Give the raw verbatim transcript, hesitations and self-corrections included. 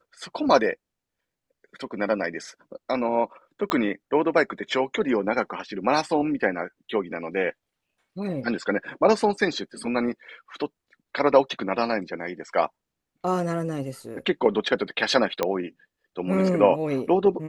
そこまで太くならないです。あの、特にロードバイクって長距離を長く走るマラソンみたいな競技なので、はい。何ですかね。マラソン選手ってそんなに太っ、体大きくならないんじゃないですか。ああ、ならないです。結構どっちかというと華奢な人多いと思うんですけど、うん、多い。ロード、